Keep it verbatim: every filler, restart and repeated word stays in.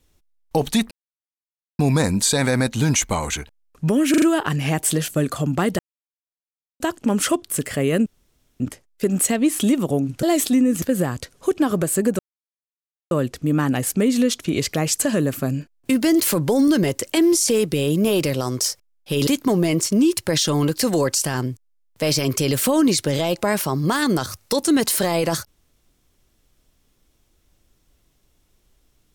Op dit moment zijn wij met lunchpauze. Bonjour an herzlich willkommen bei Dakt mam Shop zu kreen. Für den Servicelieferung Leisline ist besagt. Hut nach ein bisschen Geduld. Mir man als möglich, wie ich gleich zu helfen. U bent verbonden met M C B Nederland. Heel dit moment niet persoonlijk te woord staan. Wij zijn telefonisch bereikbaar van maandag tot en met vrijdag